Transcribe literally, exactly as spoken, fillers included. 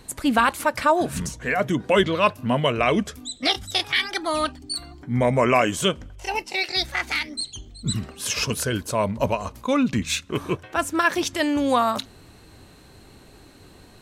privat verkauft. Ja, du Beutelrad, Mama laut. Letztes Angebot. Mama leise. Zuzüglich Versand. Das ist schon seltsam, aber auch goldig. Was mache ich denn nur?